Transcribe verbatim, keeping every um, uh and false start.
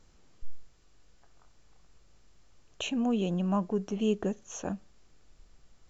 почему я не могу двигаться